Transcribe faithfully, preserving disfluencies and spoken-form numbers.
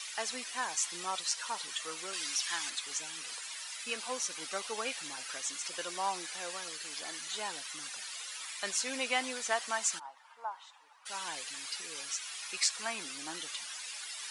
As we passed the modest cottage where William's parents resided, he impulsively broke away from my presence to bid a long farewell to his angelic mother, and soon again he was at my side, flushed with pride and tears, exclaiming in undertones,